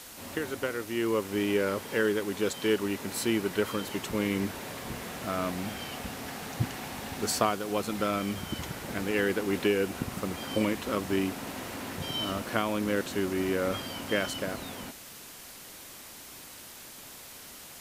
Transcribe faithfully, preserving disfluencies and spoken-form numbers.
Here's a better view of the uh, area that we just did, where you can see the difference between um, the side that wasn't done and the area that we did, from the point of the uh, cowling there to the uh, gas cap.